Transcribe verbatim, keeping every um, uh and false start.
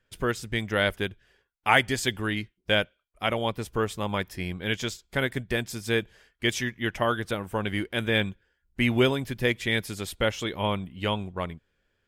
this person is being drafted. I disagree that I don't want this person on my team. And it just kind of condenses it, gets your, your targets out in front of you, and then be willing to take chances, especially on young running.